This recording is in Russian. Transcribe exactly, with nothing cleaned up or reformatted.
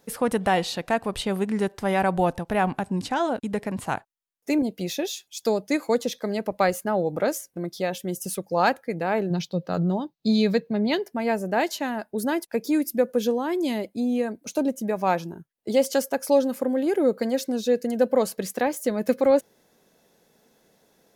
исходит дальше? Как вообще выглядит твоя работа? Прям от начала и до конца. Ты мне пишешь, что ты хочешь ко мне попасть на образ, на макияж вместе с укладкой, да, или на что-то одно. И в этот момент моя задача узнать, какие у тебя пожелания и что для тебя важно. Я сейчас так сложно формулирую, конечно же, это не допрос с пристрастием, это просто